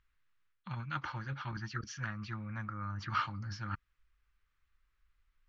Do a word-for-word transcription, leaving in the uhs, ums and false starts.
哦，那跑着跑着就自然就那个就好了是吧？